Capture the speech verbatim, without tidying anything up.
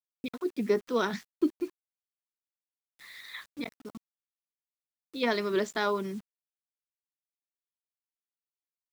Punya aku juga tua. Punya aku. Iya lima belas tahun.